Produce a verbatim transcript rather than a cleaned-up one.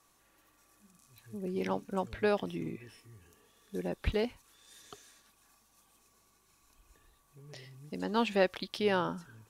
Vous voyez l'ampleur du de la plaie. Et maintenant je vais appliquer un,